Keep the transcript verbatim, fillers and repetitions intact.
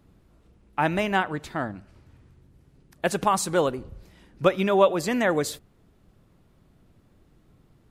I may not return. That's a possibility. But you know what was in there was